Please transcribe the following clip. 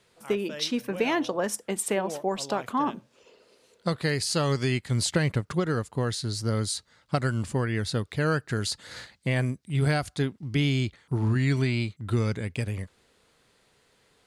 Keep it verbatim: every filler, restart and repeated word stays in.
the chief evangelist at Salesforce dot com. Okay, so the constraint of Twitter, of course, is those one hundred forty or so characters, and you have to be really good at getting